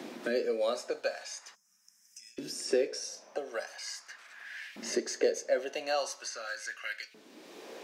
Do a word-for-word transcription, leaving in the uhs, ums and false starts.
It wants the best. Gives six the rest. Six gets everything else besides the cricket.